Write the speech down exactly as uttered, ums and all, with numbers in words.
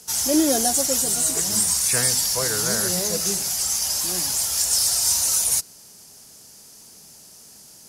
Giant spider there.